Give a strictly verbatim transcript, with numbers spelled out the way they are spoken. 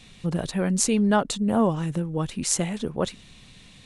at her and seemed not to know either what he said or what he